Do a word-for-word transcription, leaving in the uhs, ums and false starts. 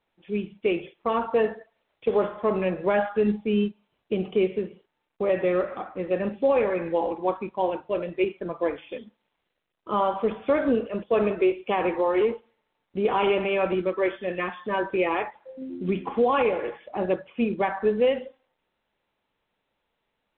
three-stage process towards permanent residency in cases where there is an employer involved, what we call employment-based immigration. Uh, for certain employment-based categories, the I N A, or the Immigration and Nationality Act, requires as a prerequisite